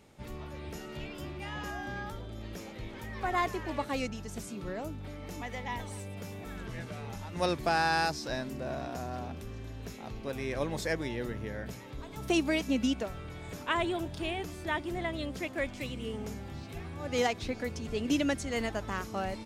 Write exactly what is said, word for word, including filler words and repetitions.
Parati po ba kayo dito sa SeaWorld? Madalas. Annual pass and uh, actually almost every year we're here. Anong favorite niyo dito? Ah, yung kids, lagi na lang yung trick-or-treating. Oh, they like trick-or-treating. Hindi naman sila natatakot.